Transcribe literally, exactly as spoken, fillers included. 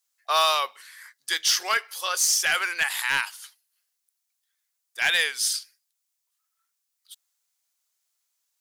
Um, Detroit plus seven and a half. That is